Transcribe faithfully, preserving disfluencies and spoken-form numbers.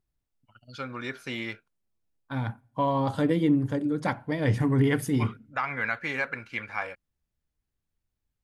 ชลบุรีเอฟซีอ่าพอเคยได้ยินเคยรู้จักไหมเอ่ยชลบุรีเอฟซี ดังอยู่นะพี่ถ้าเป็นทีมไทยอะ